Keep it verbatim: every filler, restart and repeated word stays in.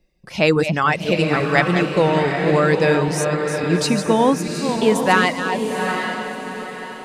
okay with not hitting my revenue goal or those YouTube goals is that